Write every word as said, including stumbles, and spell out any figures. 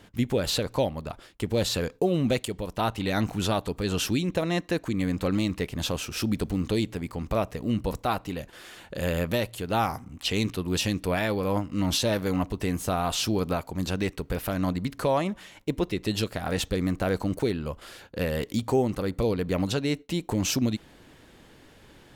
vi può essere comoda, che può essere o un vecchio portatile anche usato preso su internet, quindi eventualmente, che ne so, su subito punto it vi comprate un portatile eh, vecchio da cento duecento euro, non serve una potenza assurda come già detto per fare nodi Bitcoin, e potete giocare e sperimentare con quello. Eh, i contro, i pro li abbiamo già detti, consumo di